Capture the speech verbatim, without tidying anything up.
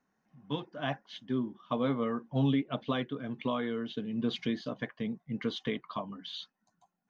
Both acts do, however, only apply to employers in industries affecting interstate commerce.